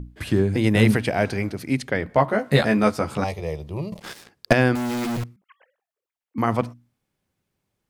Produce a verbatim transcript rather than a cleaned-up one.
je jenevertje uitdrinkt of iets, kan je pakken. Ja. En dat dan gelijke delen doen. Um, maar wat